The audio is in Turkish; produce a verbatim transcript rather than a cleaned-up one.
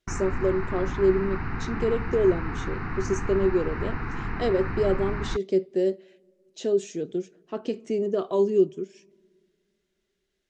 masraflarını karşılayabilmek için gerekli olan bir şey. Bu sisteme göre de. Evet, bir adam bir şirkette çalışıyordur, hak ettiğini de alıyordur.